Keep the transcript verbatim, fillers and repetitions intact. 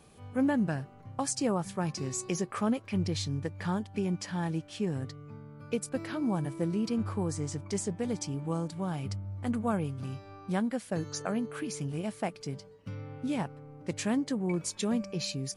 Remember, osteoarthritis is a chronic condition that can't be entirely cured. It's become one of the leading causes of disability worldwide, and worryingly, younger folks are increasingly affected. Yep, the trend towards joint issues